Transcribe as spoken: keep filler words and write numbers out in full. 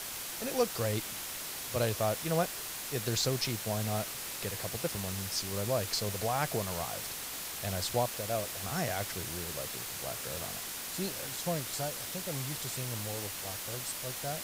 And it looked great, but I thought, you know what? If they're so cheap, why not get a couple different ones and see what I like? So the black one arrived, and I swapped that out, and I actually really liked it with the black guard on it. See, it's funny, because I, I think I'm used to seeing them more with black guards like that.